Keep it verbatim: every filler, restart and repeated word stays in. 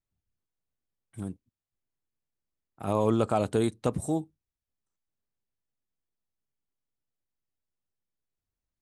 اقول لك على طريقة طبخه.